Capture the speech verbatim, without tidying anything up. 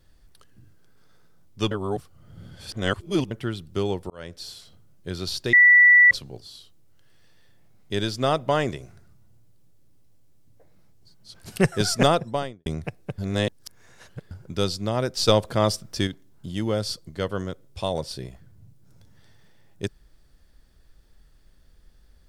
The Center's Bill of Rights is a state of principles. It is not binding. It's not binding, and it does not itself constitute U S government policy.